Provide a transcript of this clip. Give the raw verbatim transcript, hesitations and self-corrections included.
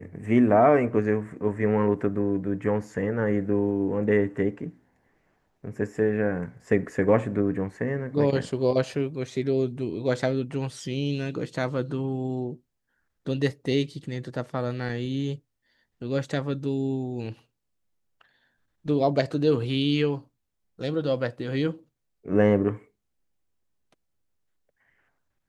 Vi lá, inclusive eu vi uma luta do, do John Cena e do Undertaker. Não sei se você já. Você, você gosta do John Cena? Como é que é? Gosto, gosto, gostei do, do, eu gostava do John Cena, gostava do, do Undertaker, que nem tu tá falando aí. Eu gostava do, do Alberto Del Rio. Lembra do Alberto Del Rio? Lembro.